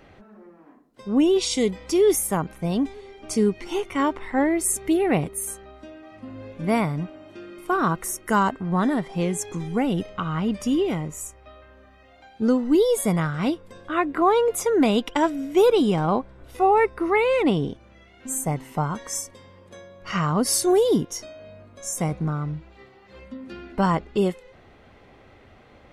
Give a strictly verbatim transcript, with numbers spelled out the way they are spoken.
We should do something to pick up her spirits. Then Fox got one of his great ideas. Louise and I are going to make a video for Granny, said Fox. How sweet, said Mom. But if